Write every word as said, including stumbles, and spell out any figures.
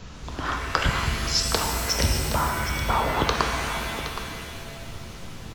Кран, стол, стрельба по уткам.